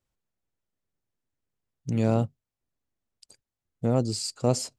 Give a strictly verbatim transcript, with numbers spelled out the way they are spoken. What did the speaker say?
Ja, ja, das ist krass.